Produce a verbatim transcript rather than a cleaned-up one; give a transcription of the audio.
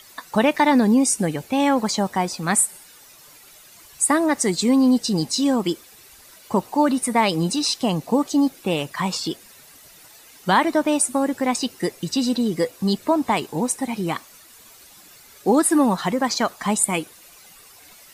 これからのニュースの予定をご紹介します。さんがつじゅうににち日曜日、国公立大二次試験後期日程開始。ワールドベースボールクラシックいち次リーグ日本対オーストラリア。大相撲春場所開催。